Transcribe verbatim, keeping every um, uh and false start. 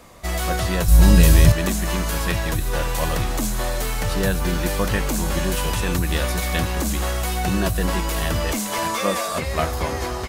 but she has found a way benefiting society with her following. She has been reported to video social media assistant to be inauthentic and across all platforms.